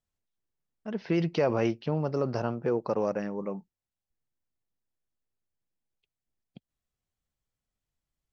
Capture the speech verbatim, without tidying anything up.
अरे फिर क्या भाई, क्यों मतलब धर्म पे वो करवा रहे हैं वो लोग।